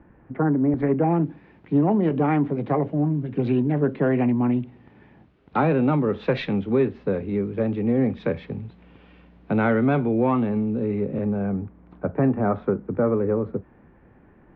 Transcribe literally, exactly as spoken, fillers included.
He turned to me and said, Don, can you loan me a dime for the telephone? Because he never carried any money. I had a number of sessions with uh, Hughes, engineering sessions. And I remember one in, the, in um, a penthouse at the Beverly Hills.